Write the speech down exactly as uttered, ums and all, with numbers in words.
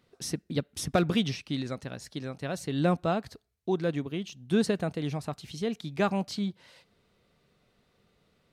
c'est, y a, c'est pas le bridge qui les intéresse. Ce qui les intéresse, c'est l'impact, au-delà du bridge, de cette intelligence artificielle qui garantit